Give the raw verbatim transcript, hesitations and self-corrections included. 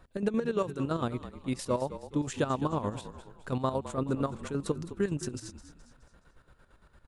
In the middle of the night, he saw two shamars come out from the nostrils of the princess.